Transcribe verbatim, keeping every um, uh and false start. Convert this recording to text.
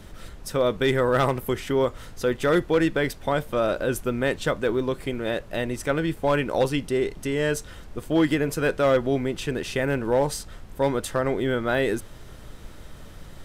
to uh, be around for sure. So Joe Bodybaggs Pyfer is the matchup that we're looking at, and he's going to be fighting Ozzy D Diaz. Before we get into that though, I will mention that Shannon Ross from Eternal M M A is